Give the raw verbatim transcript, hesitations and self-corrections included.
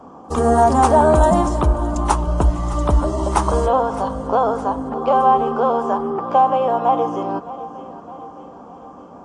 Closer, closer, your body closer, cover your medicine.